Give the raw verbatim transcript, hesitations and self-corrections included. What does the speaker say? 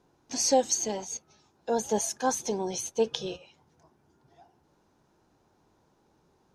The surfaces, it was disgustingly sticky.